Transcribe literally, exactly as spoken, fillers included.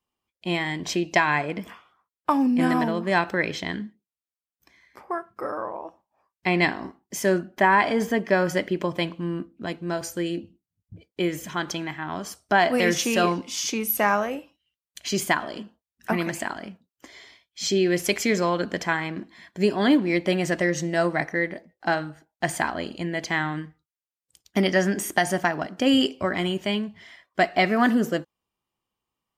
and she died oh, no. in the middle of the operation. Poor girl. I know. So that is the ghost that people think m- like mostly is haunting the house. But Wait, there's she, so she's Sally? She's Sally. Her okay. name is Sally. She was six years old at the time. But the only weird thing is that there's no record of a Sally in the town. And it doesn't specify what date or anything. But everyone who's lived